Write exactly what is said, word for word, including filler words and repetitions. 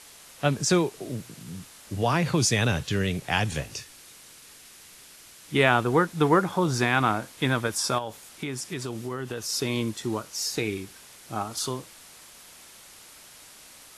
Um, so why Hosanna during Advent? Yeah, the word the word Hosanna in of itself is, is a word that's saying to what? Save. Uh, so